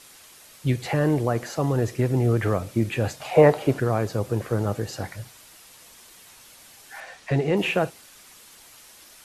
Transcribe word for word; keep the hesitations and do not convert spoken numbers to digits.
you tend, like someone has given you a drug. You just can't keep your eyes open for another second. And in shut